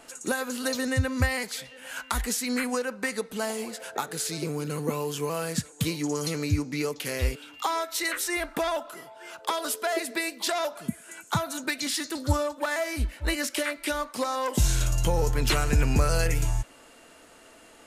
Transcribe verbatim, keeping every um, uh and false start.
Love is living in a mansion. I can see me with a bigger place. I can see you in a Rolls Royce. Give you a Hemi, you'll be okay. All chips in poker, all the spades, big joker. I'm just big as shit the wood way. Niggas can't come close. Pull up and drown in the muddy.